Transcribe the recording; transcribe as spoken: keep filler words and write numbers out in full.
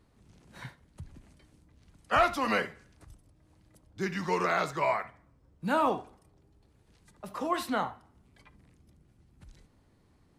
Answer me! Did you go to Asgard? No! Of course not!